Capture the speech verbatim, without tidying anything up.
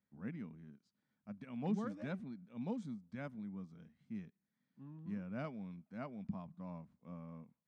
radio hits. I, Emotions definitely Emotions definitely was a hit. Mm-hmm. Yeah, that one that one popped off. Uh,